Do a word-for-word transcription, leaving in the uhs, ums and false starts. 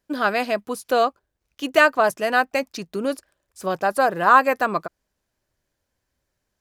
हांवें हें पुस्तक कित्याक वाचलें ना तें चिंतूनच स्वताचो राग येता म्हाका.